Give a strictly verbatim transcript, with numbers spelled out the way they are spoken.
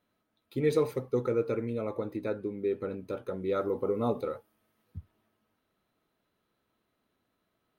Quin és el factor que determina la quantitat d'un bé per intercanviar-lo per un altre?